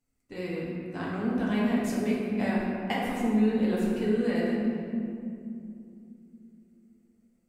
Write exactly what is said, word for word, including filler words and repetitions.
Øh, der er nogen, der ringer, som ikke er alt for fulde eller for kede af det.